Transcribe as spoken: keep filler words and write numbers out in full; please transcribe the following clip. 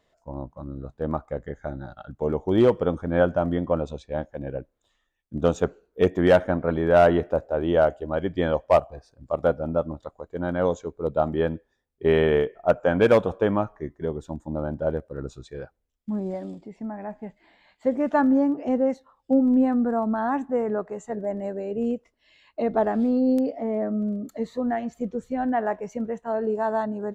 con, con los temas que aquejan al pueblo judío, pero en general también con la sociedad en general. Entonces, este viaje en realidad y esta estadía aquí en Madrid tiene dos partes. En parte atender nuestras cuestiones de negocios, pero también eh, atender a otros temas que creo que son fundamentales para la sociedad. Muy bien, muchísimas gracias. Sé que también eres un miembro más de lo que es el Beneverit. Eh, para mí eh, es una institución a la que siempre he estado ligada a nivel